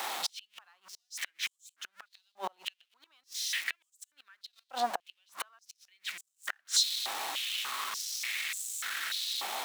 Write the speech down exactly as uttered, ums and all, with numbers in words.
cinc paraigües transfús un per cada modalitat d'acolliment que mostren imatges representatives de les diferents modalitats.